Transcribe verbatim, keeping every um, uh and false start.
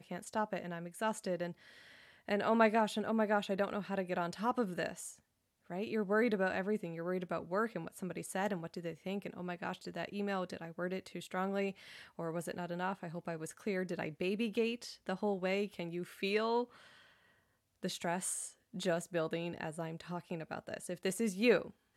can't stop it and I'm exhausted and, and oh my gosh, and oh my gosh, I don't know how to get on top of this, right? You're worried about everything. You're worried about work and what somebody said and what did they think? And oh my gosh, did that email, did I word it too strongly or was it not enough? I hope I was clear. Did I babygate the whole way? Can you feel the stress just building as I'm talking about this? If this is you,